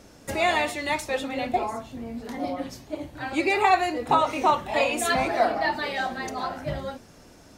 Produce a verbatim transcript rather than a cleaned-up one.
Spanish, your next fish will be named Pace. You could have it called, be called Pacemaker. That my, uh, my mom's gonna look